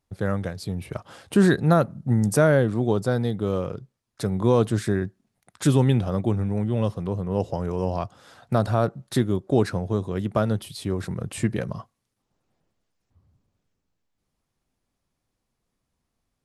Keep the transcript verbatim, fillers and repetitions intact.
非常感兴趣啊。就是那你在如果在那个整个就是制作面团的过程中用了很多很多的黄油的话，那它这个过程会和一般的曲奇有什么区别吗？